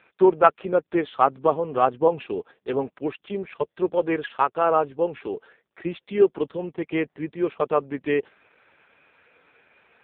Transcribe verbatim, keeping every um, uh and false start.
উত্তর দাক্ষিণাত্যের সাতবাহন রাজবংশ এবং পশ্চিম সত্রপদের সাকা রাজবংশ খ্রিস্টীয় প্রথম থেকে তৃতীয় শতাব্দীতে